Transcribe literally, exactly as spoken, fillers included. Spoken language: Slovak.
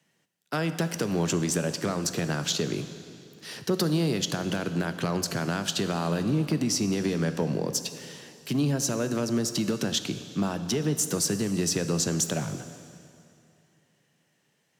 Aj takto môžu vyzerať klaunské návštevy. Toto nie je štandardná klaunská návšteva, ale niekedy si nevieme pomôcť. Kniha sa ledva zmestí do tašky. Má deväťstosedemdesiatosem strán.